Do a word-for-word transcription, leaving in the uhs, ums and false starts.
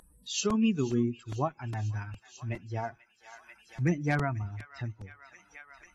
Show me the way to Wat Ananda Metyarama Temple.